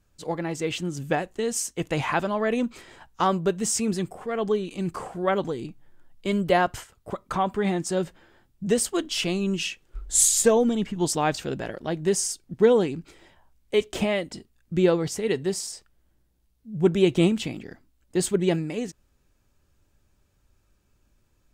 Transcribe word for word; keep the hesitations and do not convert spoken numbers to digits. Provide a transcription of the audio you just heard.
organizations vet this if they haven't already. Um, but this seems incredibly, incredibly in-depth, comprehensive. This would change so many people's lives for the better. Like this really, it can't be overstated. This would be a game changer. This would be amazing.